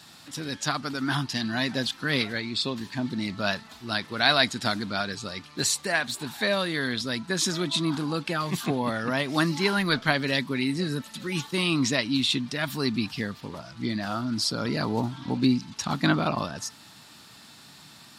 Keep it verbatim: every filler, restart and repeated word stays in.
to the top of the mountain, right? That's great, right? You sold your company, but like what I like to talk about is like the steps, the failures, like this is what you need to look out for, right? When dealing with private equity, these are the three things that you should definitely be careful of, you know? And so, yeah, we'll, we'll be talking about all that stuff.